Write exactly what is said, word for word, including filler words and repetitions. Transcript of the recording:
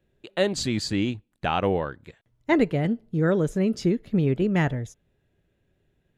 N C C dot org. And again, you're listening to Community Matters.